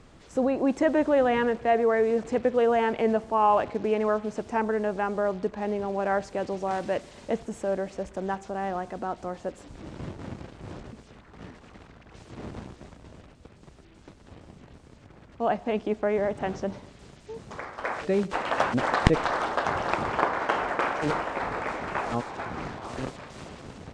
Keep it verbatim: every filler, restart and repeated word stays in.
So we, we typically lamb in February, we typically lamb in the fall. It could be anywhere from September to November, depending on what our schedules are, but it's the Soter system. That's what I like about Dorsets. Well, I thank you for your attention. Stay. Stick.